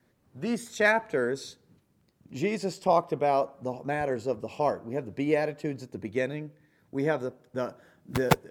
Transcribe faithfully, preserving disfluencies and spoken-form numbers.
These chapters, Jesus talked about the matters of the heart. We have the Beatitudes at the beginning. We have the, the, the